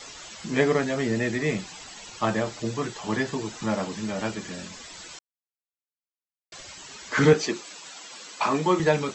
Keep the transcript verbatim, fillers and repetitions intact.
왜 그러냐면 얘네들이 아 내가 공부를 덜 해서 그렇구나라고 생각을 하거든. 그렇지. 방법이 잘못